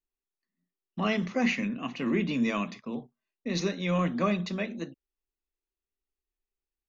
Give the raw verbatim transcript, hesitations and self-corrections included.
My impression after reading the article is that you are going to make the